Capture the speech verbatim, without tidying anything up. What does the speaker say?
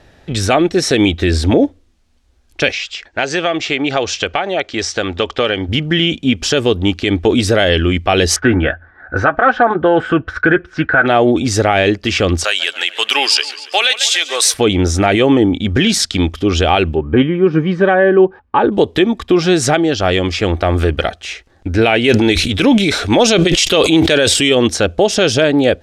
Z antysemityzmu? Cześć, nazywam się Michał Szczepaniak, jestem doktorem Biblii i przewodnikiem po Izraelu i Palestynie. Zapraszam do subskrypcji kanału Izrael Tysiąca i Jednej Podróży. Polećcie go swoim znajomym i bliskim, którzy albo byli już w Izraelu, albo tym, którzy zamierzają się tam wybrać. Dla jednych i drugich może być to interesujące poszerzenie,